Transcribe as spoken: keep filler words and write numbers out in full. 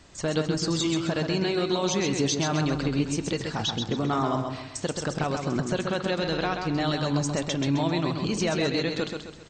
Sve dok na suđenju Haradinaju odložio izjašnjavanje o krivici pred Haškim tribunalom. Srpska pravoslavna crkva treba da vrati nelegalno stečenu imovinu, izjavio direktor